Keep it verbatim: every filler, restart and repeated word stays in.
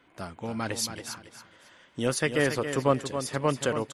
다고 말했습니다. 이어 세계에서 두 번째, 세 번째로